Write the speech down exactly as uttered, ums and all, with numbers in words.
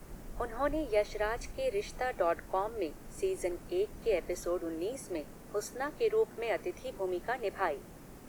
उन्होंने यशराज के रिश्ता डॉट कॉम में सीजन एक के एपिसोड उन्नीस में हुस्ना के रूप में अतिथि भूमिका निभाई।